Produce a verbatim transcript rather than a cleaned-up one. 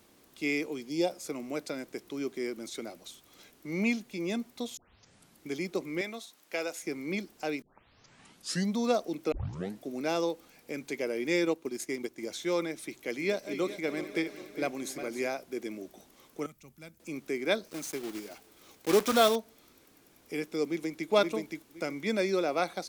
que hoy día se nos muestra en este estudio que mencionamos. mil quinientos delitos menos cada cien mil habitantes. Sin duda, un trabajo mancomunado entre Carabineros, Policía de Investigaciones, Fiscalía y, lógicamente, la Municipalidad de Temuco, con nuestro plan integral en seguridad. Por otro lado, en este dos mil veinticuatro también ha ido a la baja